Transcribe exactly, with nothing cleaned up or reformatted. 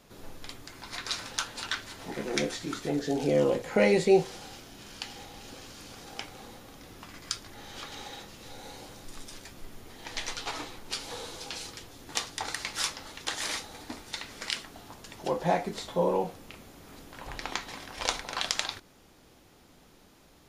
I'm going to mix these things in here like crazy. Four packets total.